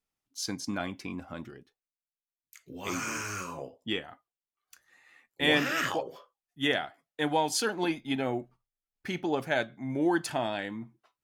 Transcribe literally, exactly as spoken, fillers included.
since nineteen hundred. Wow. Yeah. And wow. Yeah. And while certainly, you know, people have had more time